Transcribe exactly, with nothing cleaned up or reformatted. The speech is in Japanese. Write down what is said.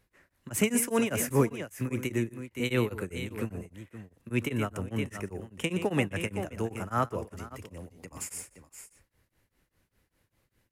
まあ、戦争にはすごい向いてる栄養学で肉も向いてるなと思うんですけど、健康面だけ見たらどうかなとは個人的に思ってます。